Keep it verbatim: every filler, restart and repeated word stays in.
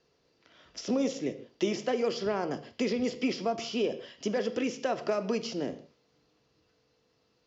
В смысле? Ты и встаешь рано. Ты же не спишь вообще. Тебя же приставка обычная.